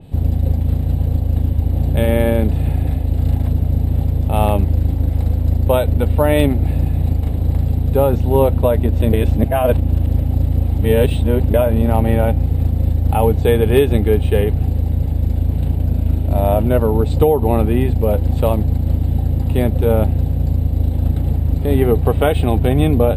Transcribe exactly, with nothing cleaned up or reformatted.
And um, but the frame does look like it's in it's got it. Yeah, got you know. I mean, I I would say that it is in good shape. Uh, I've never restored one of these, but so I can't uh, can't give a professional opinion, but